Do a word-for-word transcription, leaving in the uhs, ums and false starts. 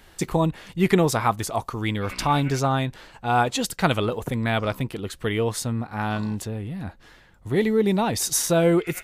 one. You can also have this Ocarina of Time design. Uh, just kind of a little thing there, but I think it looks pretty awesome. And uh, yeah, really, really nice. So it's